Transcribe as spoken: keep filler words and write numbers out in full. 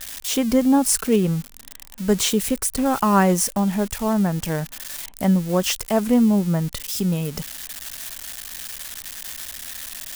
She did not scream, but she fixed her eyes on her tormentor and watched every movement he made.